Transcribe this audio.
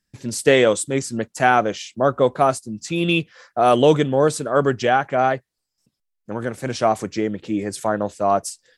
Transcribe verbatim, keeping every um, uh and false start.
Steos, Mason McTavish, Marco Costantini, uh, Logan Morrison, Arbor Jackeye. And we're going to finish off with Jay McKee, his final thoughts